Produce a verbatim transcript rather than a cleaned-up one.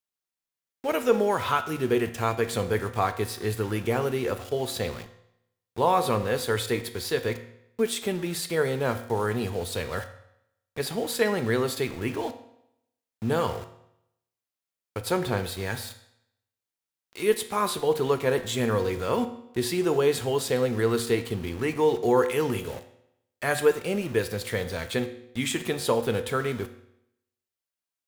One of the more hotly debated topics on BiggerPockets is the legality of wholesaling. Laws on this are state-specific, which can be scary enough for any wholesaler. Is wholesaling real estate legal? No. But sometimes yes. It's possible to look at it generally, though, to see the ways wholesaling real estate can be legal or illegal. As with any business transaction, you should consult an attorney before